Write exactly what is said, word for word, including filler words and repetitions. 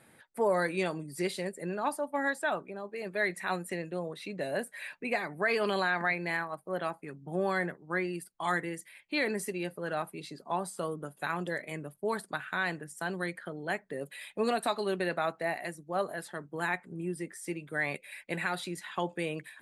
for, you know, musicians, and then also for herself, you know, being very talented and doing what she does. We got Ray on the line right now, a Philadelphia born, raised artist here in the city of Philadelphia. She's also the founder and the force behind the Sunray Collective. And we're going to talk a little bit about that, as well as her Black Music City grant and how she's helping